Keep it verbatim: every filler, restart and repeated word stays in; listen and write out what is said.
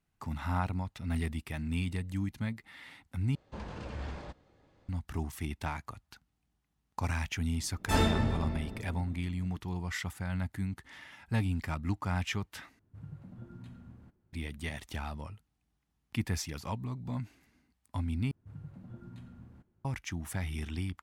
kon hármat, a negyediken négyet gyújt meg, a négy a prófétákat. Karácsony éjszakáján valamelyik evangéliumot olvassa fel nekünk, leginkább Lukácsot, egy gyertyával. Kiteszi az ablakba, ami né... arcsú fehér lép